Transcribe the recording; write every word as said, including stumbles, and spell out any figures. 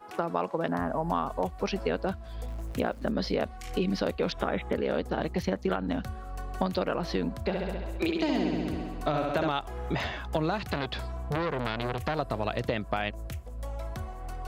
Valko-Venäjän omaa oppositiota ja tämmöisiä ihmisoikeustaistelijoita, eli siellä tilanne on todella synkkä. Miten äh, tämä on lähtenyt vyörymään juuri tällä tavalla eteenpäin?